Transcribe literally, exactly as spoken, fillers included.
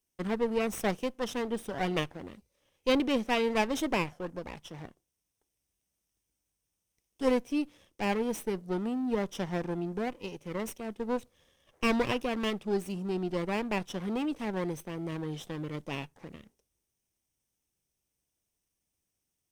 اونها بگوین ساکت باشند و سوال نکنند. یعنی بهترین روش برخورد با بچه ها. دورتی برای سومین یا چهارمین بار اعتراض کرد و گفت اما اگر من توضیح نمی دادم بچه ها نمی توانستند نمایشنامه را درک کنند.